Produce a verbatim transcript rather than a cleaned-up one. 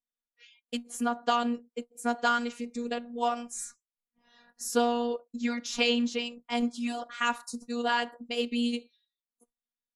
it's not done. It's not done if you do that once. So you're changing and you'll have to do that maybe